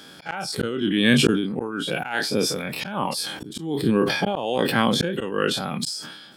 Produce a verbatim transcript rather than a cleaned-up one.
passcode to be entered in order to access an account. The tool can repel account takeover attempts.